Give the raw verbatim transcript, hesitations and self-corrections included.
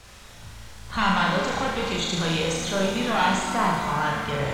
حملات خاک کشتی‌های اسرائیلی را از سر خواهد گرفت.